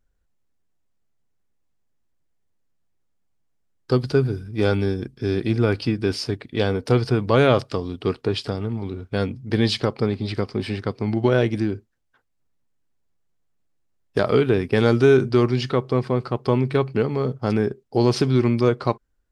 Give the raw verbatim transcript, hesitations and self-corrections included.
Tabii tabii yani e, illaki destek yani tabii tabii bayağı hatta oluyor. Dört beş tane mi oluyor? Yani birinci kaptan, ikinci kaptan, üçüncü kaptan bu bayağı gidiyor. Ya öyle genelde dördüncü kaptan falan kaptanlık yapmıyor ama hani olası bir durumda